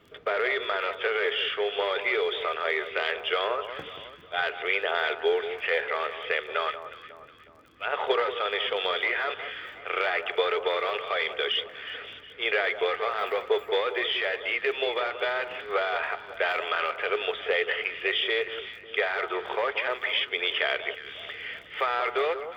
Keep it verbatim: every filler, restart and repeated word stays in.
برای مناطق شمالی استانهای زنجان، قزوین، البرز، تهران، سمنان و خراسان شمالی هم رگبار باران خواهیم داشت. این رگبارها همراه با باد شدید موقت و در مناطق مستعد خیزش گرد و خاک هم پیش بینی کردیم. فردا